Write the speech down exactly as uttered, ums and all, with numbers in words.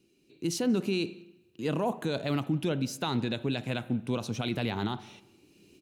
essendo che il rock è una cultura distante da quella che è la cultura sociale italiana,